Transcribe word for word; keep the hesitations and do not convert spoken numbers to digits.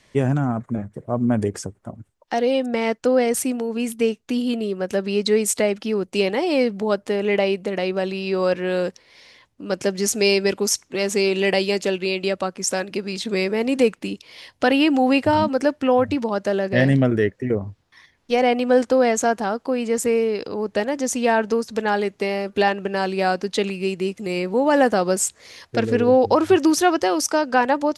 ये है ना आपने, तो अब मैं देख सकता हूँ। अरे मैं तो ऐसी मूवीज देखती ही नहीं, मतलब ये जो इस टाइप की होती है ना, ये बहुत लड़ाई धड़ाई वाली, और मतलब जिसमें मेरे को स- ऐसे लड़ाइयाँ चल रही हैं इंडिया पाकिस्तान के बीच में, मैं नहीं देखती। पर ये मूवी का मतलब प्लॉट ही बहुत अलग है। एनिमल देखती हो? यार एनिमल तो ऐसा था, कोई जैसे होता है ना, जैसे यार दोस्त बना लेते हैं, प्लान बना लिया तो चली गई देखने, वो वाला था बस। पर चलो फिर वो, और फिर दूसरा पता है उसका गाना बहुत